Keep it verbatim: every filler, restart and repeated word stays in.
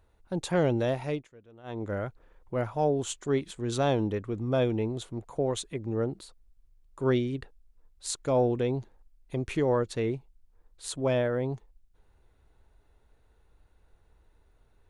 and turn their hatred and anger where whole streets resounded with moanings from coarse ignorance, greed, scolding, impurity, swearing.